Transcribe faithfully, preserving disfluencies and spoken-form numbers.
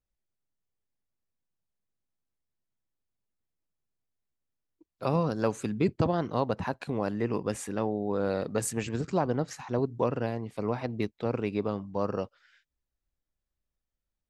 اه لو في البيت طبعا اه بتحكم واقلله، بس لو بس مش بتطلع بنفس حلاوة بره يعني، فالواحد بيضطر يجيبها من بره.